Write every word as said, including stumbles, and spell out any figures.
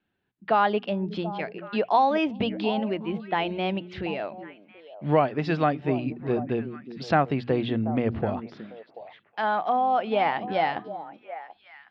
Garlic and ginger. You always begin with this dynamic trio. Right, this is like the, the, the Southeast Asian mirepoix. Uh, oh, yeah, yeah.